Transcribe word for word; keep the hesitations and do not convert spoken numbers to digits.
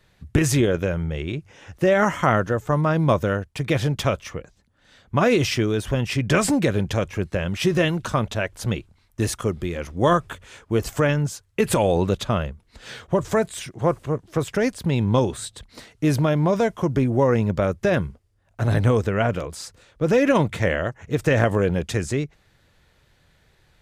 busier than me, they are harder for my mother to get in touch with. My issue is when she doesn't get in touch with them, she then contacts me. This could be at work, with friends, it's all the time. What, frets, what frustrates me most is my mother could be worrying about them, and I know they're adults, but they don't care if they have her in a tizzy.